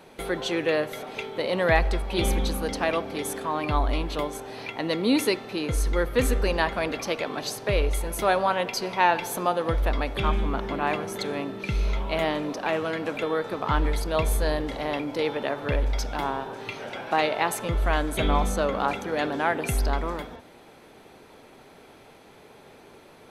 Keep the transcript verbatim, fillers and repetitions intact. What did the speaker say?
For Judith, the interactive piece, which is the title piece, Calling All Angels, and the music piece, we're physically not going to take up much space, and so I wanted to have some other work that might complement what I was doing. And I learned of the work of Anders Nilsson and David Everett uh, by asking friends, and also uh, through emin artists dot org.